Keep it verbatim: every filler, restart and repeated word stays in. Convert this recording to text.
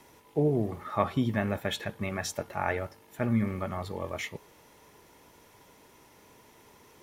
Ó, ha híven lefesthetném ezt a tájat, felujjongana az olvasó.